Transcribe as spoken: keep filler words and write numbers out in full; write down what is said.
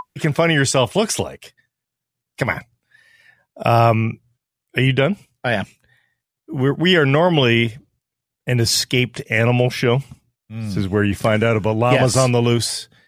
making fun of yourself looks like. Come on. Um, are you done? I am. We're, we are normally an escaped animal show. Mm. This is where you find out about llamas yes. on the loose.